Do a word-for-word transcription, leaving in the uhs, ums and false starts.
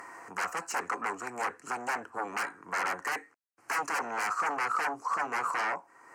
và phát triển cộng đồng doanh nghiệp, doanh nhân hùng mạnh và đoàn kết. Tinh thần là không nói không, không nói khó,